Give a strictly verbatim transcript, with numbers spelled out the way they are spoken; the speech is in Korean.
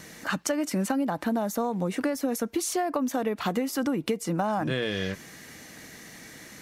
갑자기 증상이 나타나서 뭐 휴게소에서 피씨알 검사를 받을 수도 있겠지만 네.